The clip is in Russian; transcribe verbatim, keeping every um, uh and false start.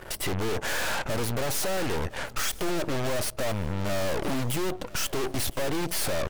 вы разбросали, что у вас там уйдет, что испарится,